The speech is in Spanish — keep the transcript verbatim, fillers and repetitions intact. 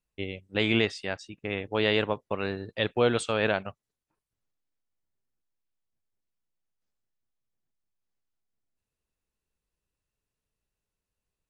eh, la iglesia, así que voy a ir po- por el, el pueblo soberano.